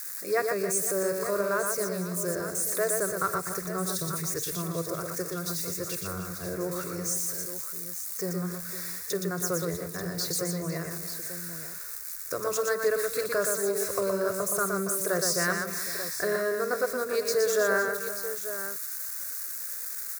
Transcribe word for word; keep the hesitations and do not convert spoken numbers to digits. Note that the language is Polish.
Jaka jest korelacja między stresem a aktywnością fizyczną, bo to aktywność fizyczna, ruch jest tym, czym na co dzień się zajmuję. To może najpierw kilka słów o, o samym stresie. No na pewno wiecie, że